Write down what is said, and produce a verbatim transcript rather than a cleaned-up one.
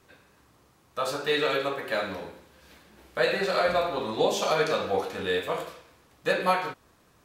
daar staat deze uitlaat bekend op. Bij deze uitlaat wordt een losse uitlaatbocht geleverd. Dit maakt het